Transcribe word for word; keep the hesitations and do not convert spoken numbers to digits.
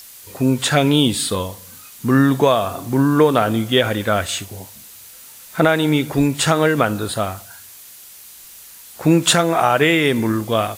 궁창이 있어 물과 물로 나뉘게 하리라 하시고, 하나님이 궁창을 만드사 궁창 아래의 물과